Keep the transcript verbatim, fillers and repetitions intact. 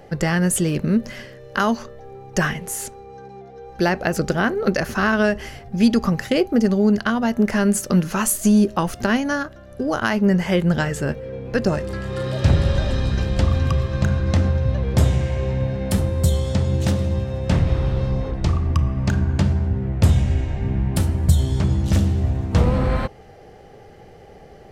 modernes Leben auch deins. Bleib also dran und erfahre, wie du konkret mit den Runen arbeiten kannst und was sie auf deiner ureigenen Heldenreise bedeuten.